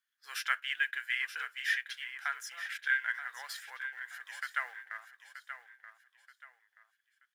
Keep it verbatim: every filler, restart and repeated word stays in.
So stabile Gewebe wie Chitinpanzer stellen eine Herausforderung für die Verdauung dar.